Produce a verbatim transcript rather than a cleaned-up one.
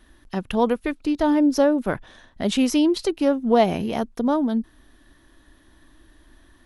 I've told her fifty times over, and she seems to give way at the moment."